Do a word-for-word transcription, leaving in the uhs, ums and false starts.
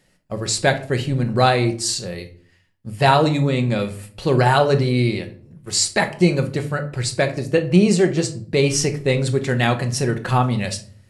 a respect for human rights, a valuing of plurality, and respecting of different perspectives, that these are just basic things which are now considered communist.